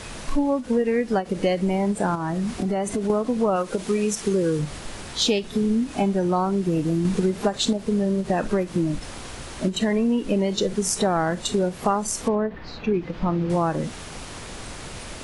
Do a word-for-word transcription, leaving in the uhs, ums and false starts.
Pool glittered like a dead man's eye, and as the world awoke, a breeze blew, shaking and elongating the reflection of the moon without breaking it, and turning the image of the star to a phosphoric streak upon the water.